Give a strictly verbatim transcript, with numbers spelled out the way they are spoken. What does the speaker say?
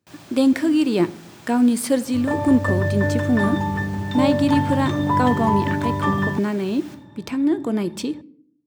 देंखोगिरिया गावनि सोरजिलु गुनखौ दिन्थिफुङो, नायगिरिफोरा गाव गावनि आखाइखौ खबनानै बिथांनो गनायथि